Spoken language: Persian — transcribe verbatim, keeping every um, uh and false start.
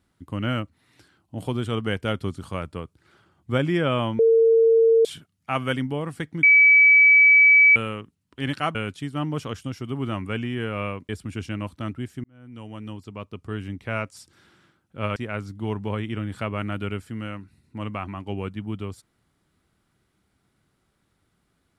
میکنه اون خودش حالا بهتر توضیح خواهد داد. ولی اولین بار فکر می یعنی قبل چیز من باش آشنا شده بودم ولی اسمش رو شناختم توی فیلم No One Knows About the Persian Cats از گربه های ایرانی خبر نداره، فیلم مال بهمن قبادی بود و